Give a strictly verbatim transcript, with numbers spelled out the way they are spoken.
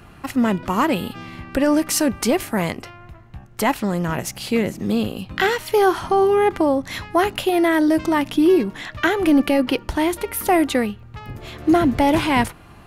half of my body, but it looks so different. Definitely not as cute as me. I feel horrible. Why can't I look like you? I'm gonna go get plastic surgery. My better half